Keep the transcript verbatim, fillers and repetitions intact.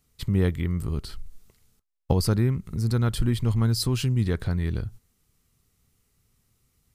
mehr geben wird. Außerdem sind da natürlich noch meine Social Media Kanäle.